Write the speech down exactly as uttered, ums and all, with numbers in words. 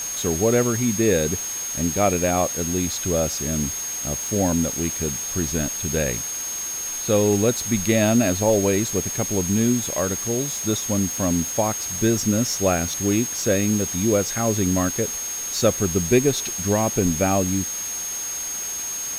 or whatever he did and got it out at least to us in a form that we could present today. So let's begin, as always, with a couple of news articles. This one from Fox Business last week, saying that the U S housing market suffered the biggest drop in value